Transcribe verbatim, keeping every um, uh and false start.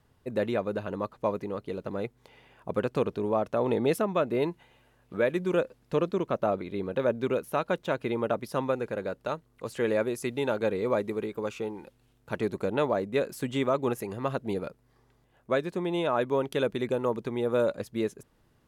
දැඩි අවධානමක් පවතිනවා කියලා තමයි අපට තොරතුරු වාර්තා වුණේ. මේ සම්බන්ධයෙන් වැඩිදුර තොරතුරු කතා කිරීමට වැඩිදුර සාකච්ඡා කිරීමට අපි සම්බන්ධ කරගත්තා ඕස්ට්‍රේලියාවේ සිඩ්නි නගරයේ වෛද්‍යවරයෙක් වශයෙන් කටයුතු කරන වෛද්‍ය සුජීවා ගුණසිංහ මහත්මියව. වෛද්‍යතුමිනි ආයුබෝවන් කියලා පිළිගන්න ඔබතුමියව එස් බී එස්